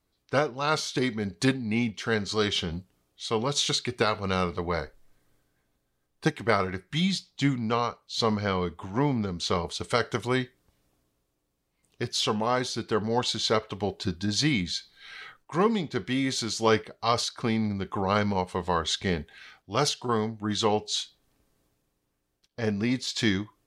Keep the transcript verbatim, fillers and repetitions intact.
That last statement didn't need translation, so let's just get that one out of the way. Think about it. If bees do not somehow groom themselves effectively, it's surmised that they're more susceptible to disease. Grooming to bees is like us cleaning the grime off of our skin. Less groom results and leads to